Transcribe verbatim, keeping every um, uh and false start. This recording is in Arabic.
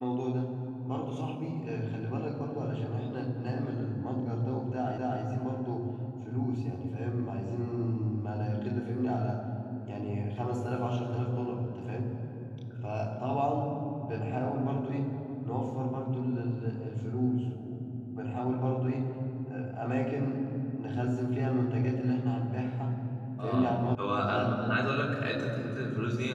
الموضوع ده برضو صاحبي. آه، خلي بالك برضو علشان احنا نعمل المتجر ده وبتاع ده عايزين برضو فلوس، يعني فاهم، عايزين ما لا يقل فهمني على يعني خمس تلاف عشر تلاف دولار، انت فاهم. فطبعا بنحاول برضو ايه نوفر برضو ال- ال- الفلوس، وبنحاول برضو ايه آه، اماكن نخزن فيها المنتجات اللي احنا هنبيعها، فاهمني، على اه، هو المتجر انا ده. انا عايز اقول لك حته حته الفلوس دي